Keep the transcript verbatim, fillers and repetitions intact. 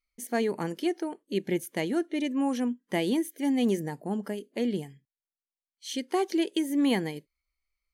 свою анкету и предстает перед мужем таинственной незнакомкой Элен. Считать ли изменой